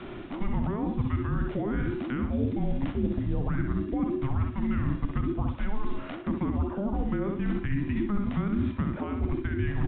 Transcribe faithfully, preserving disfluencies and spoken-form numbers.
However, Browns have been very quiet, and also the Baltimore Ravens. But there is some news. The Pittsburgh Steelers have signed Ricardo Matthews, a defense end, spent time with the San Diego